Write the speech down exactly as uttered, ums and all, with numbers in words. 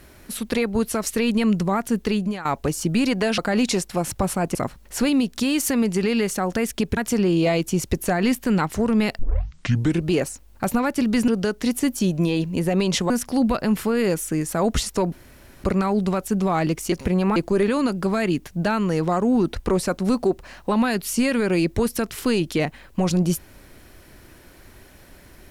Требуется в среднем двадцать три дня. По Сибири даже количество спасателей. Своими кейсами делились алтайские предприниматели и ай ти-специалисты на форуме «Кибербез». Основатель бизнеса до тридцати дней из-за меньшего клуба эм эф эс и сообщества Барнаул двадцать два Алексей предприниматель Куриленок говорит, данные воруют, просят выкуп, ломают серверы и постят фейки. Можно действительно